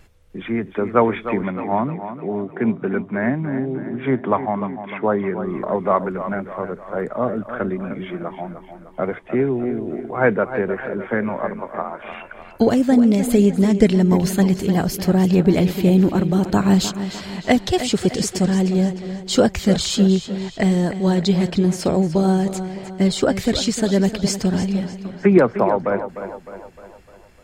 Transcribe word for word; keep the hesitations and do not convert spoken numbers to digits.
جيت تزوجتي من هون وكنت بلبنان، وجيت لهون شوي الأوضاع بلبنان صارت سيئة، قلت خليني أجي لهون، عرفتي؟ وهذا تاريخ ألفين وأربعة عشر. وأيضا سيد نادر، لما وصلت إلى أستراليا بالألفين وأربعة عشر كيف شفت أستراليا؟ شو أكثر شيء واجهك من صعوبات؟ شو أكثر شيء صدمك بأستراليا؟ هي صعوبات